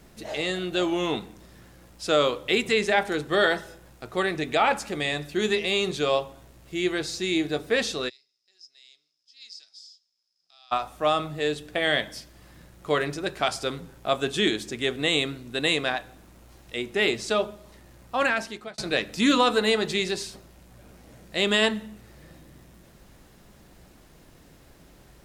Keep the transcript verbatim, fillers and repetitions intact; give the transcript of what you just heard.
in the womb. So eight days after his birth, according to God's command, through the angel, he received officially his name Jesus uh, from his parents, according to the custom of the Jews, to give name the name at eight days. So I want to ask you a question today. Do you love the name of Jesus? Amen?